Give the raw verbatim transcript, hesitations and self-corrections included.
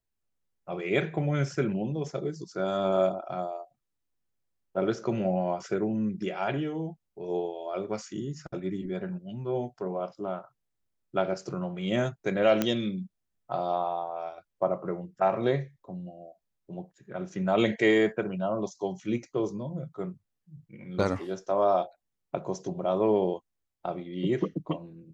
a ver cómo es el mundo, ¿sabes? O sea, a- tal vez como hacer un diario o algo así, salir y ver el mundo, probar la, la gastronomía, tener a alguien ah, para preguntarle como, como que al final en qué terminaron los conflictos, ¿no? Con- en los Claro. que yo estaba acostumbrado a vivir con